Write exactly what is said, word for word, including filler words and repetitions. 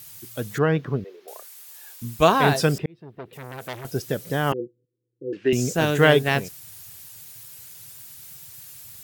a drag queen anymore. But in some cases, they cannot. They have to step down as being so a drag queen.